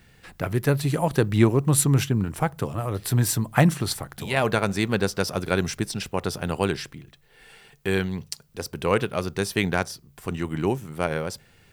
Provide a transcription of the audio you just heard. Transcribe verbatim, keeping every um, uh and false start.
Da wird natürlich auch der Biorhythmus zum bestimmten Faktor, ne? Oder zumindest zum Einflussfaktor. Ja, und daran sehen wir, dass das also gerade im Spitzensport das eine Rolle spielt. Ähm, das bedeutet also deswegen, da hat es von Jogi Löw, war ja was,